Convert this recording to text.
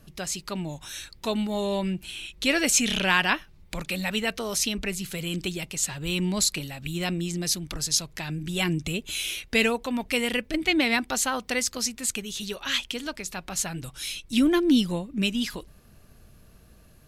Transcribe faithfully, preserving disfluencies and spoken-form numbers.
así como, como, quiero decir rara, porque en la vida todo siempre es diferente, ya que sabemos que la vida misma es un proceso cambiante, pero como que de repente me habían pasado tres cositas que dije yo, ay, ¿qué es lo que está pasando? Y un amigo me dijo,